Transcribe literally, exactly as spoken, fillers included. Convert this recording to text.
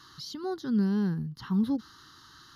심어주는 장소